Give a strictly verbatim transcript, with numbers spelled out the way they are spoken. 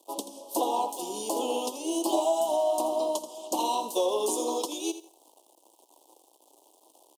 For people we love and those who need